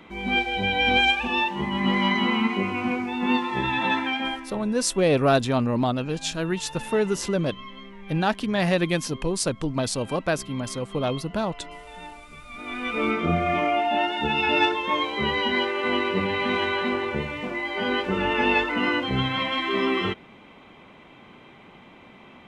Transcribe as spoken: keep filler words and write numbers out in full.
So in this way, Rodion Romanovich, I reached the furthest limit. In knocking my head against the post, I pulled myself up, asking myself what I was about.